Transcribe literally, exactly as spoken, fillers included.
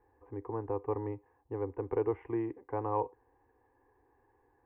tými komentátormi, neviem, ten predošlý kanál